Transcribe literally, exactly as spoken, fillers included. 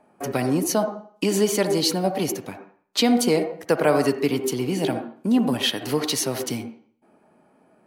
в больницу из-за сердечного приступа, чем те, кто проводит перед телевизором не больше двух часов в день.